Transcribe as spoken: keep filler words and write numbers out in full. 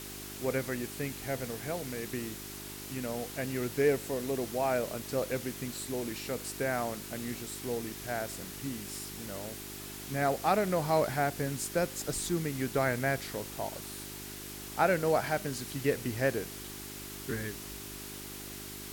whatever you think heaven or hell may be, you know, and you're there for a little while until everything slowly shuts down and you just slowly pass in peace, you know. Now, I don't know how it happens. That's assuming you die a natural cause. I don't know what happens if you get beheaded. Right.